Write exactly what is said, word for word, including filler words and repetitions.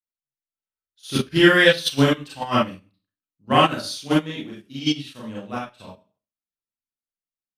Superior swim timing. Run a swim meet with ease from your laptop.